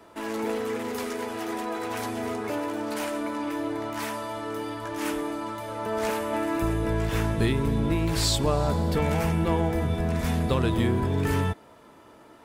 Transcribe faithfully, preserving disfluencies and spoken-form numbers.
Béni soit ton nom dans le lieu